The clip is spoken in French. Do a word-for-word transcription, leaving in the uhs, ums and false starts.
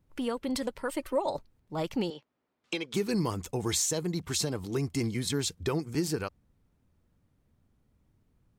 be open to the perfect role, like me. In a given month, over seventy percent of LinkedIn users don't visit a...